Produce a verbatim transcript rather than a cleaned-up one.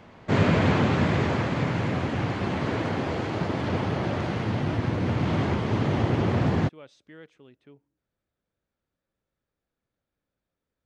To us spiritually too.